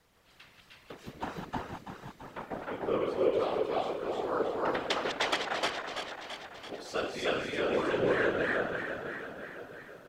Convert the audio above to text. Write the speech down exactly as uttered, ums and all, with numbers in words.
Sunset, sunset, there, there, there.